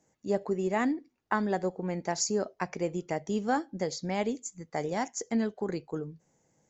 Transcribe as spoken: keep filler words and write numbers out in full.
i acudiran amb la documentació acreditativa dels mèrits detallats en el currículum.